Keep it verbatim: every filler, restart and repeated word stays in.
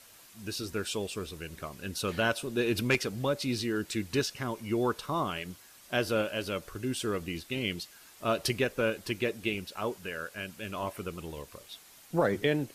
this is their sole source of income. And so that's what it makes it much easier to discount your time as a as a producer of these games uh, to get the to get games out there and, and offer them at a lower price. Right. And